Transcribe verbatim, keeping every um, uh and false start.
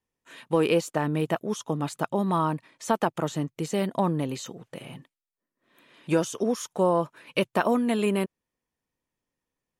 voi estää meitä uskomasta omaan sataprosenttiseen onnellisuuteen. Jos uskoo, että onnellinen